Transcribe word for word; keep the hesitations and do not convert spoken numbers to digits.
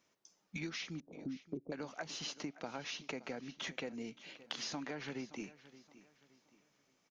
Yoshimitsu est alors assisté par Ashikaga Mitsukane qui s'engage à l'aider.